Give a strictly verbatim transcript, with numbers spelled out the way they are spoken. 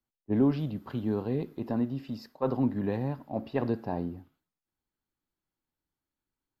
Le logis du prieuré est un édifice quadrangulaire en pierre de taille.